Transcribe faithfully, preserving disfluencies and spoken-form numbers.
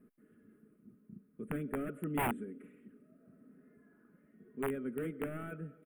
Well, thank God for music. We have a great God.